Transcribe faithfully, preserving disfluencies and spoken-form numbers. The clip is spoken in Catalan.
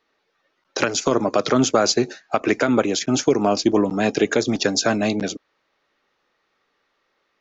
Transforma patrons base aplicant variacions formals i volumètriques mitjançant eines.